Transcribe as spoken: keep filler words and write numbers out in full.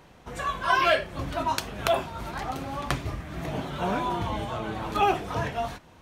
干嘛？